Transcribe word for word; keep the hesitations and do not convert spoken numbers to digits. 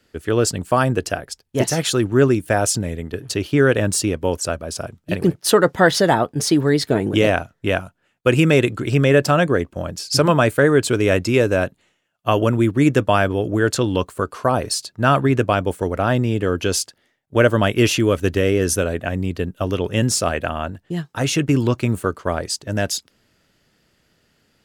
If you're listening, find the text. Yes. It's actually really fascinating to, to hear it and see it both side by side. Anyway. You can sort of parse it out and see where he's going with yeah, it. Yeah, yeah. But he made it. He made a ton of great points. Some mm-hmm. of my favorites were the idea that uh, when we read the Bible, we're to look for Christ, not read the Bible for what I need or just whatever my issue of the day is that I, I need a, a little insight on. Yeah. I should be looking for Christ, and that's